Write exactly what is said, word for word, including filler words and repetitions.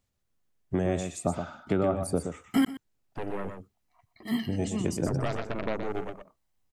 ماشي صح كده، واحد صفر. حلو أوي. ماشي اسأل. طب أسألك أنا بقى دوري بقى.